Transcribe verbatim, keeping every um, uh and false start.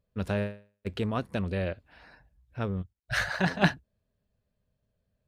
な体験もあったので、多分